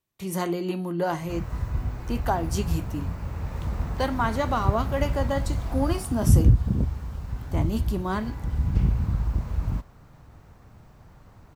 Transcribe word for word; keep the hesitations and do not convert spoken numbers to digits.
मोठी झालेली मुलं आहेत ती काळजी घेतील. तर माझ्या भावाकडे कदाचित कोणीच नसेल. त्यांनी किमान